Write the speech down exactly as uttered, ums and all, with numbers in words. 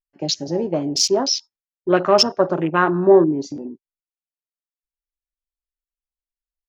aquestes evidències, la cosa pot arribar molt més lluny.